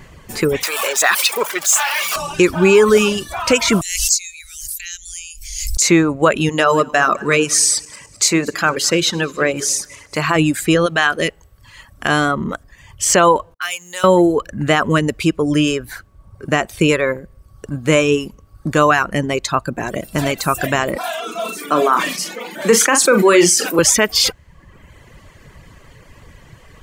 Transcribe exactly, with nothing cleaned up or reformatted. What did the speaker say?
two or three days afterwards. It really takes you back to your own family, to what you know about race, to the conversation of race, to how you feel about it. Um, so I know that when the people leave that theater, they go out and they talk about it, and they talk about it a lot. The Scottsboro Boys was such